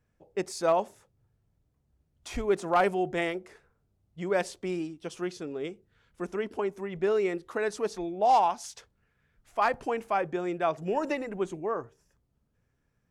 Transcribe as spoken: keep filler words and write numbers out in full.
itself to its rival bank, U S B, just recently, for three point three billion dollars. Credit Suisse lost five point five billion dollars, more than it was worth.